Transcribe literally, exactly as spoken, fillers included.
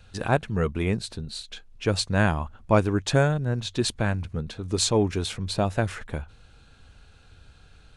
is admirably instanced just now by the return and disbandment of the soldiers from South Africa.